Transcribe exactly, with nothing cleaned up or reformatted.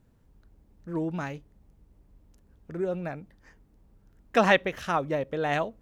รู้ไหมเรื่องนั้นกลายเป็นข่าวใหญ่ไปแล้ว